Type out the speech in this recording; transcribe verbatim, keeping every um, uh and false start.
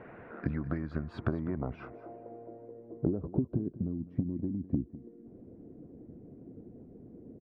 Ljubezen sprejemaš. Lahko te naučimo deliti.